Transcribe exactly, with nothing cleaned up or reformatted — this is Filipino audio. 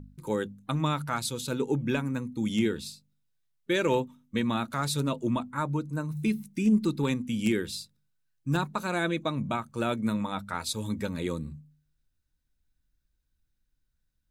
court ang mga kaso sa loob lang ng two years. Pero may mga kaso na umaabot ng fifteen to twenty years. Napakarami pang backlog ng mga kaso hanggang ngayon.